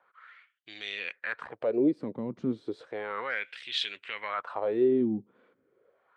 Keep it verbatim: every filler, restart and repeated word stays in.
Mais être épanoui, c'est encore autre chose. Ce serait, euh, ouais, être riche et ne plus avoir à travailler ou